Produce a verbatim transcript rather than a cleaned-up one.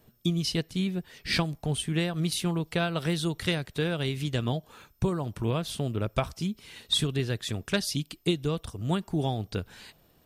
Initiative, chambre consulaire, mission locale, réseau créateur et évidemment Pôle emploi sont de la partie sur des actions classiques et d'autres moins courantes.